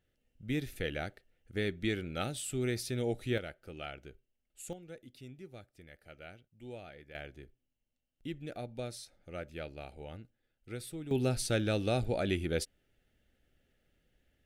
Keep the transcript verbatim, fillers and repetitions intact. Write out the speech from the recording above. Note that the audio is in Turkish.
Bir Felak ve bir Nas suresini okuyarak kılardı. Sonra ikindi vaktine kadar dua ederdi. İbni Abbas radıyallahu anh, Resulullah sallallahu aleyhi ve sellem